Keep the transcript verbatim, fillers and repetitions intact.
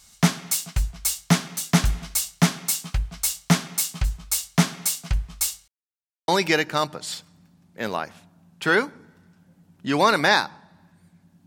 Only get a compass in life. True? You want a map.